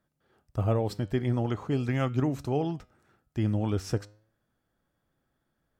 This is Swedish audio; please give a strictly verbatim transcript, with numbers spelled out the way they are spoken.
Det här avsnittet innehåller skildringar av grovt våld. Det innehåller sex